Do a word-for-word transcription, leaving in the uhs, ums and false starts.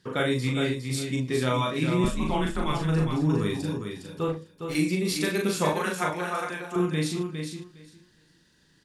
দরকারি জিনিস কিনতে যাওয়া, এই জিনিসগুলো অনেকটা মাঝে মাঝে দূর হয়ে যায়। তো এই জিনিসটাকে তো শহরে থাকলে হয়তো একটু বেশি বেশি